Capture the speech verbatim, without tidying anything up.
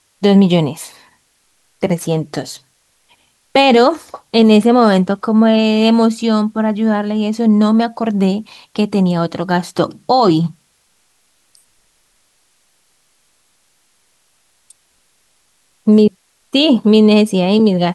dos millones trescientos. Pero en ese momento, como de emoción por ayudarle y eso, no me acordé que tenía otro gasto hoy. Mi, sí, mi necesidad y mis gastos.